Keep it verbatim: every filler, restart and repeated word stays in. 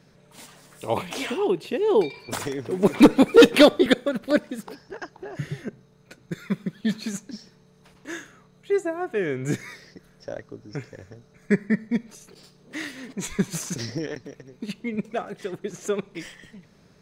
Oh, chill, chill. Go, go, what is? You just. What just happened? Tackled this guy. You knocked over somebody.